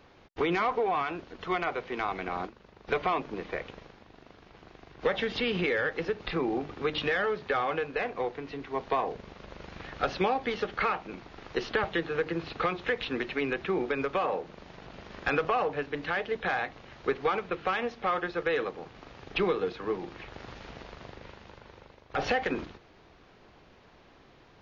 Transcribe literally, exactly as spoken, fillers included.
We now go on to another phenomenon, the fountain effect. What you see here is a tube which narrows down and then opens into a bow. A small piece of cotton is stuffed into the constriction between the tube and the bulb, and the bulb has been tightly packed with one of the finest powders available, jeweler's rouge. A second